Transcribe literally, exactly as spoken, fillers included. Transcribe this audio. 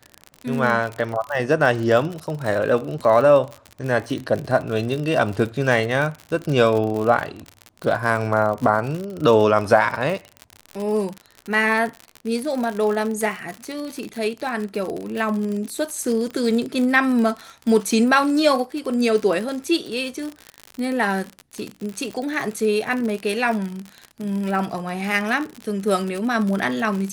Nhưng mà Ừm. cái món này rất là hiếm, không phải ở đâu cũng có đâu. Nên là chị cẩn thận với những cái ẩm thực như này nhá. Rất nhiều loại cửa hàng mà bán đồ làm giả ấy. Ừ, mà ví dụ mà đồ làm giả chứ chị thấy toàn kiểu lòng xuất xứ từ những cái năm mà một chín bao nhiêu, có khi còn nhiều tuổi hơn chị ấy chứ. Nên là chị chị cũng hạn chế ăn mấy cái lòng, ừ, lòng ở ngoài hàng lắm. Thường thường nếu mà muốn ăn lòng thì